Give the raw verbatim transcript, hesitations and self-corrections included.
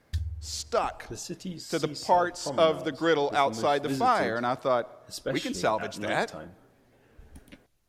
stuck the to the parts of the griddle outside the fire. And I thought, we can salvage that.